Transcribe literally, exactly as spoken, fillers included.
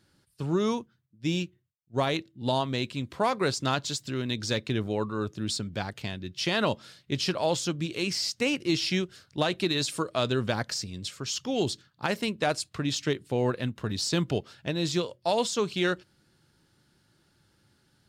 through the right lawmaking progress, not just through an executive order or through some backhanded channel. It should also be a state issue like it is for other vaccines for schools. I think that's pretty straightforward and pretty simple. And as you'll also hear,